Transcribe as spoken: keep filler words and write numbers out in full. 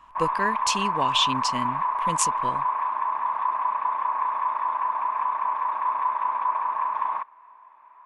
Booker T. Washington, Principal.